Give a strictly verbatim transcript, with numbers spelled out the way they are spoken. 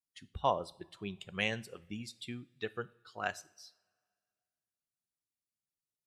to pause between commands of these two different classes.